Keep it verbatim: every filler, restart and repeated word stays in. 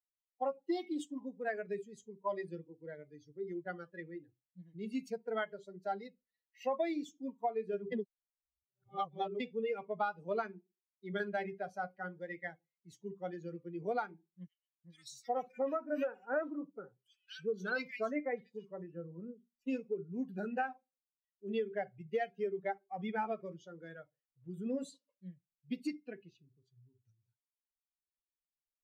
प्रत्येक स्कुलको कुरा गर्दैछु, स्कुल कलेजहरूको कुरा गर्दैछु, एउटा मात्रै होइन, निजी क्षेत्रबाट सञ्चालित सबै स्कुल कलेजहरू कुनै अपवाद होलान्, इमानदारीता साथ काम गरेका स्कुल कलेजहरू पनि होलान्, तर समग्रमा आम रूपमा जो नाम चलेका स्कुल कलेजहरू हुन् तिनीहरूको लुट धन्दा उनीहरूका विद्यार्थीहरूका अभिभावकहरूसँग गएर बुझ्नुहोस्, विचित्र किसिमको छ लुट धन्दा।